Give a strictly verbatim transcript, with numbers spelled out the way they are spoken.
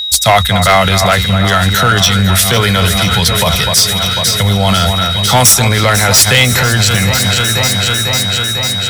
talking about is like we are encouraging, we're filling other people's buckets, and we want to constantly learn how to stay encouraged and